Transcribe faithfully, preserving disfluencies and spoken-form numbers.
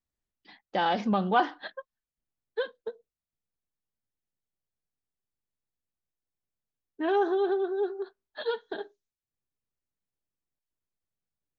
Trời mừng quá.